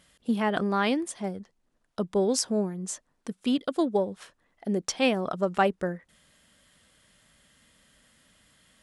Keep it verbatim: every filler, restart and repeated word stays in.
He had a lion's head, a bull's horns, the feet of a wolf, and the tail of a viper.